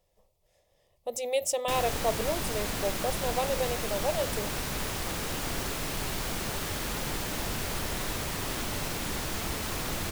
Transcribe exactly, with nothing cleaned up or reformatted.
Want die Midsamara heb ik al benoemd in deze podcast, maar wanneer ben ik er dan wel naartoe?